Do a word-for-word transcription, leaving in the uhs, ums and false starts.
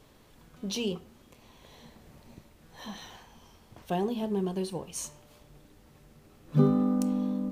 G. If I only had my mother's voice.